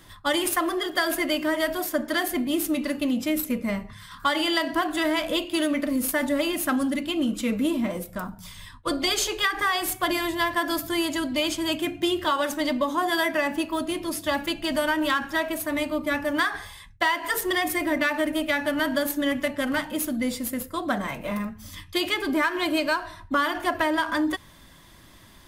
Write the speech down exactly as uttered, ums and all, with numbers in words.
और ये समुद्र तल से देखा जाए तो सत्रह से बीस मीटर के नीचे स्थित है और ये लगभग जो है एक किलोमीटर हिस्सा जो है ये समुद्र के नीचे भी है। इसका उद्देश्य क्या था इस परियोजना का दोस्तों? ये जो उद्देश्य है देखिए, पीक आवर्स में जब बहुत ज्यादा ट्रैफिक होती है तो उस ट्रैफिक के दौरान यात्रा के समय को क्या करना, पैंतीस मिनट से घटा करके क्या करना, दस मिनट तक करना। इस उद्देश्य से इसको बनाया गया है। ठीक है, तो ध्यान रखिएगा, भारत का पहला अंतर